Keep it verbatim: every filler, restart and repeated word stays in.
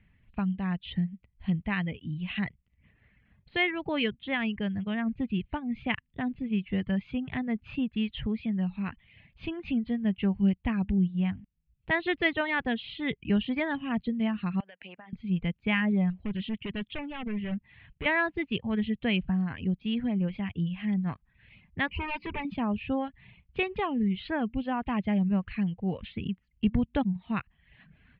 放大成很大的遗憾。所以如果有这样一个能够让自己放下，让自己觉得心安的契机出现的话，心情真的就会大不一样。但是最重要的是，有时间的话真的要好好的陪伴自己的家人，或者是觉得重要的人，不要让自己或者是对方啊有机会留下遗憾哦。那除了这本小说《尖叫旅社》，不知道大家有没有看过，是一一部动画。